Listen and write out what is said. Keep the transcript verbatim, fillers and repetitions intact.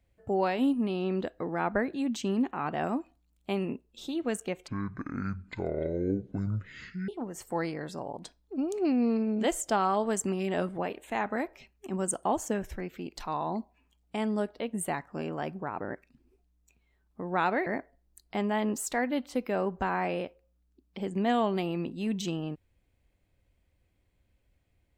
boy named Robert Eugene Otto, and he was gifted a doll when he was four years old. Mm. This doll was made of white fabric. It was also three feet tall and looked exactly like Robert. Robert, and then started to go by his middle name, Eugene.